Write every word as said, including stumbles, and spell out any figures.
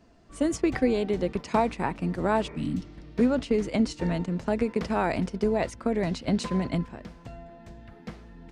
Since we created a guitar track in GarageBand, we will choose Instrument and plug a guitar into Duet's quarter-inch instrument input.